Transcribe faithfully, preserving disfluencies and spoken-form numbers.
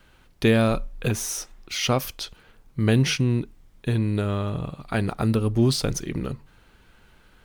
der es schafft, Menschen in äh, eine andere Bewusstseinsebene